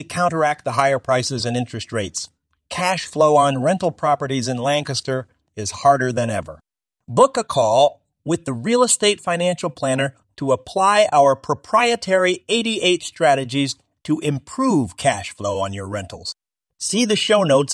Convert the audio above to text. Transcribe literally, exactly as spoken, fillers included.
to counteract the higher prices and interest rates. Cash flow on rental properties in Lancaster is harder than ever. Book a call with the Real Estate Financial Planner to apply our proprietary eighty-eight strategies to improve cash flow on your rentals. See the show notes